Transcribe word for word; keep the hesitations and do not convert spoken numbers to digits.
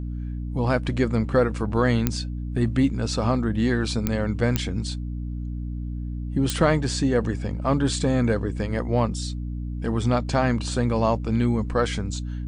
We'll have to give them credit for brains. They've beaten us a hundred years in their inventions." He was trying to see everything, understand everything, at once. There was not time to single out the new impressions